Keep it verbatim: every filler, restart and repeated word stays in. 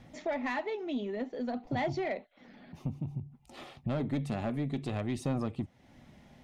Thanks for having me. This is a pleasure. No, good to have you. Good to have you. Sounds like you've